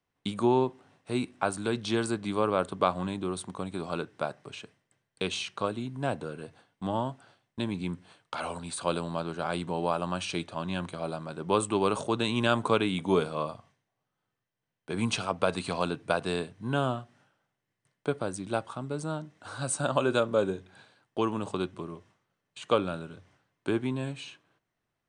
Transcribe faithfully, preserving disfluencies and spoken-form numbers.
ایگو هی از لای جرز دیوار بر تو بهونه‌ای درست میکنه که حالت بد باشه. اشکالی نداره. ما نمیگیم قرار نیست حالم اومد باشه، ای بابا الان من شیطانی هم که حالم بده. باز دوباره خود اینم کار ایگوه ها. ببین چقدر بده که حالت بده. نه بپذیر، لبخند بزن، اصلا حالت هم بده، قربون خودت برو، اشکال نداره. ببینش،